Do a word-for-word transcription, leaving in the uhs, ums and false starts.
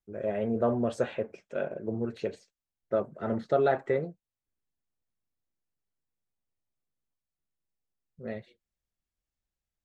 لا يا عيني دمر صحة آه، جمهور تشيلسي. طب أنا مختار لاعب تاني. ماشي.